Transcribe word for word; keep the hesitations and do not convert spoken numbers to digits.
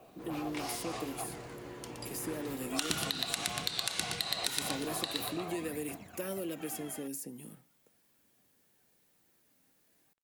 en nosotros, que sea lo de Dios en nosotros. Es esa gracia que fluye de haber estado en la presencia del Señor.